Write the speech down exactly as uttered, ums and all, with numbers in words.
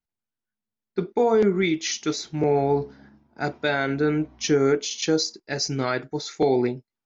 The boy reached a small abandoned church just as night was falling.